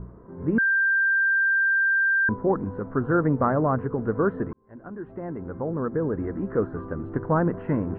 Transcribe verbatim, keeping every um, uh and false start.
These the importance of preserving biological diversity and understanding the vulnerability of ecosystems to climate change